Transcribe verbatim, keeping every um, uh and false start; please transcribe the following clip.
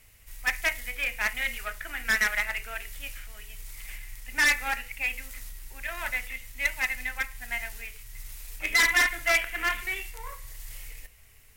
What settled it if I'd known you were coming, man, I would have had a godly cake for you. But my godless kind would, would order just now. I don't know what's the matter with. Is that what the best of me?